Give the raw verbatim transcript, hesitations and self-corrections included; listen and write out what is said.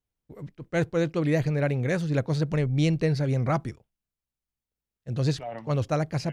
tú puedes perder tu habilidad de generar ingresos y la cosa se pone bien tensa bien rápido. Entonces, claro. cuando está la casa